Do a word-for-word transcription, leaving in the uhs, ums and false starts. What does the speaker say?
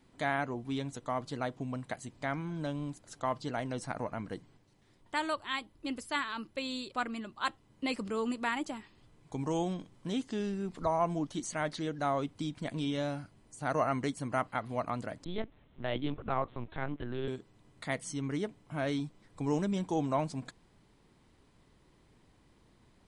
ការរវាងសាកលវិទ្យាល័យភូមិន្ទកសិកម្មនិងសាកលវិទ្យាល័យនៅសហរដ្ឋអាមេរិកតើលោកអាចមានប្រសាសន៍អំពីព័ត៌មានលម្អិតនៃគម្រោងនេះបានទេចា៎គម្រោងនេះគឺផ្ដល់មូលនិធិស្រាវជ្រាវដោយទីភ្នាក់ងារសហរដ្ឋអាមេរិកសម្រាប់អភិវឌ្ឍអន្តរជាតិដែលយើងផ្ដោតសំខាន់ទៅលើខេត្តសៀមរាបហើយគម្រោងនេះមានគោលបំណងសំខាន់